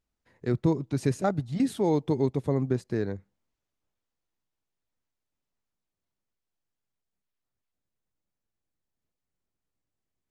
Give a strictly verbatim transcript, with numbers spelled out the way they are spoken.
Eu tô, tô- você sabe disso ou eu tô, ou eu tô falando besteira?